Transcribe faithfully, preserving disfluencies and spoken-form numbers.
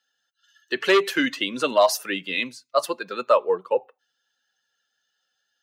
They played two teams and lost three games. That's what they did at that World Cup.